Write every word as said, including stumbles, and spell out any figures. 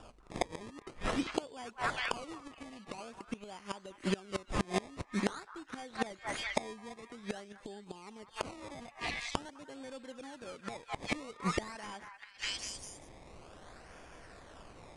But, like, I was kind of jealous of people that had, like, younger parents. Not because, like, oh, you have, like, a young, cool mom. Like, oh, I have, like, a little bit of an older, but, badass